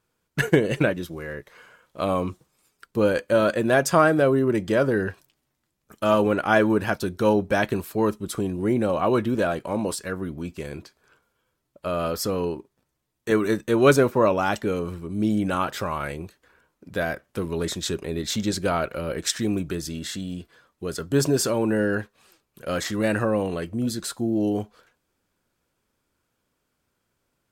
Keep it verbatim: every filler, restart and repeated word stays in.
and I just wear it. Um, but uh, in that time that we were together, uh, when I would have to go back and forth between Reno, I would do that like almost every weekend. Uh, so it, it it wasn't for a lack of me not trying that the relationship ended. She just got uh, extremely busy. She was a business owner. Uh, she ran her own like music school.